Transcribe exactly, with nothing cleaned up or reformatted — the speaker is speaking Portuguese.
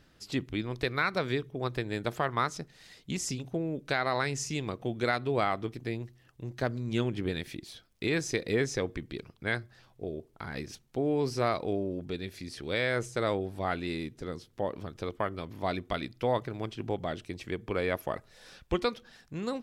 Tipo, e não tem nada a ver com o atendente da farmácia, e sim com o cara lá em cima, com o graduado que tem um caminhão de benefício. Esse, esse é o pepino, né? Ou a esposa, ou o benefício extra, ou vale transporte, vale transporte não, vale paletó, aquele monte de bobagem que a gente vê por aí afora. Portanto, não